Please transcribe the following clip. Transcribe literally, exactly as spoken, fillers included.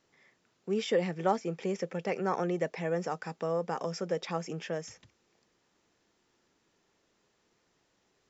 we should have laws in place to protect not only the parents or couple but also the child's interests